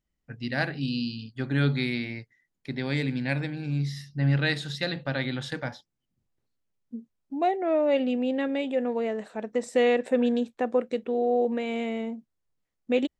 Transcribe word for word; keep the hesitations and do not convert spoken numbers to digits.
retirar y yo creo que, que te voy a eliminar de mis, de mis redes sociales para que lo sepas. Bueno, elimíname, yo no voy a dejar de ser feminista porque tú me, me